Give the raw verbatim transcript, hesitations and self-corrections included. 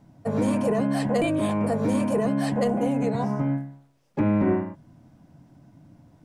Negra, negra, negra, negra.